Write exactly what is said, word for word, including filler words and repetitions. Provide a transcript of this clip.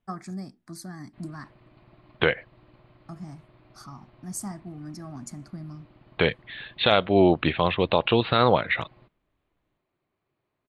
道之内，不算意外。对。OK， 好，那下一步我们就往前推吗？对，下一步，比方说到周三晚上。